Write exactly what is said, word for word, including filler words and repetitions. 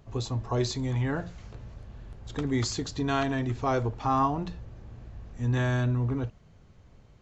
Put some pricing in here. It's going to be sixty-nine ninety-five a pound, and then we're going to